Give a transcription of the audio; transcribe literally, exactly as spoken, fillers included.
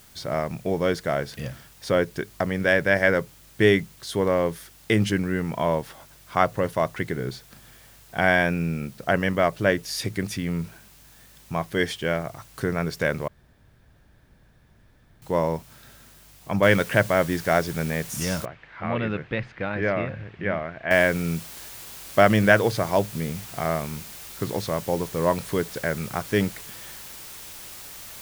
um, all those guys. Yeah. So, th- I mean, they, they had a big sort of engine room of high-profile cricketers. And I remember I played second team my first year. I couldn't understand why. Well, I'm buying the crap out of these guys in the nets. Yeah, like, how one of the best guys yeah, here. Yeah, and but I mean that also helped me because um, also I bowled off the wrong foot, and I think